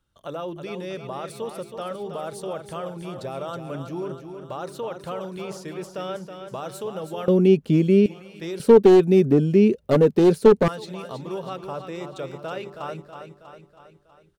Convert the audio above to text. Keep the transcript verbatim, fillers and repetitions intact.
અલાઉદ્દીને બારસો સત્તાણું બારસો અઠ્ઠાણુંની જારાન મંજૂર, બારસો અઠ્ઠાણુંની સિવિસ્તાન, બારસો નવ્વાણુંની કીલી, તેરસો તેરની દિલ્હી અને તેરસો પાંચની અમરોહા ખાતે ચગતાઈ ખાન